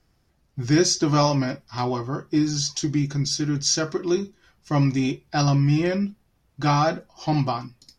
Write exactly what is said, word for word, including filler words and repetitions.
This development, however, is to be considered separately from the Elamian god Humban.